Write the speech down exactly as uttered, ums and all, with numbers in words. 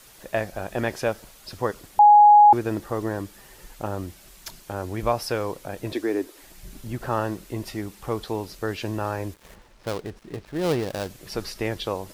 uh, M X F support within the program. Um, uh, we've also uh, integrated Yukon into Pro Tools version nine, so it's, it's really a substantial